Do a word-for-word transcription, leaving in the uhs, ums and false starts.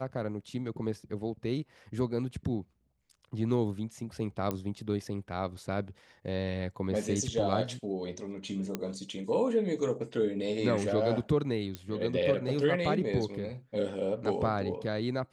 cara, no time, eu comecei, eu voltei jogando, tipo, de novo, vinte e cinco centavos, vinte e dois centavos, sabe? É, Mas comecei, esse tipo, lá já, de... tipo, entrou no time jogando City Goal ou já migrou pra torneio, Não, jogando já... torneios, A jogando ideia era pra torneios na torneio Pari mesmo, Poker, né? Aham, na boa, Pari, que boa. aí na